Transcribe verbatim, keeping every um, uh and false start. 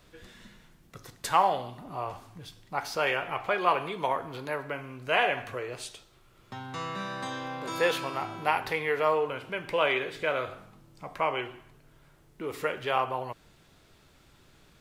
But the tone, uh, just like I say, I, I played a lot of New Martins and never been that impressed. But this one, nineteen years old, and it's been played. It's got a, I'll probably do a fret job on it.